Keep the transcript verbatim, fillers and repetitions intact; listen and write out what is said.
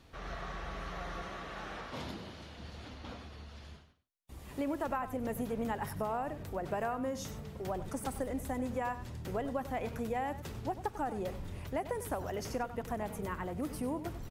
لمتابعة المزيد من الأخبار والبرامج والقصص الإنسانية والوثائقيات والتقارير لا تنسوا الاشتراك بقناتنا على يوتيوب